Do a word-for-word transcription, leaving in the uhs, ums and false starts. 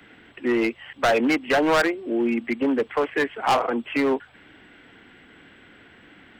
The, by mid-January, we begin the process up until